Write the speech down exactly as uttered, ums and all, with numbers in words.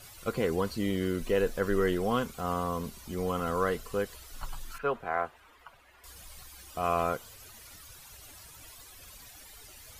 Okay, once you get it everywhere you want, um, you want to right click, fill path, uh,